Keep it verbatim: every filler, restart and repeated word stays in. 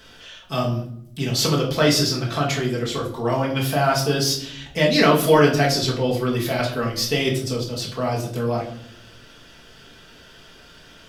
Um, you know, some of the places in the country that are sort of growing the fastest. And, you know, Florida and Texas are both really fast-growing states, and so it's no surprise that there are a lot of